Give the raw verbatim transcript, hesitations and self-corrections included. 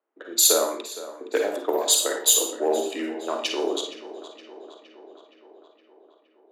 concerned with the ethical aspects of worldview naturalism.